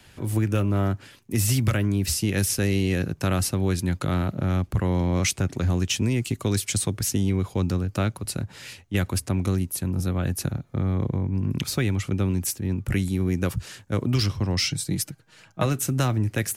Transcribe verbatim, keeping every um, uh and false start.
видано зібрані всі есеї Тараса Возняка про штетли Галичини, які колись в часописі її виходили, так, оце якось там Галиція називається. В своєму ж видавництві він при її видав. Дуже хороший звісток. Але це давні тексти.